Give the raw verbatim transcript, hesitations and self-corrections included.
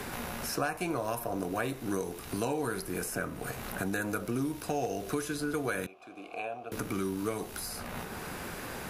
Slacking off on the white rope lowers the assembly, and then the blue pole pushes it away to the end of the blue ropes.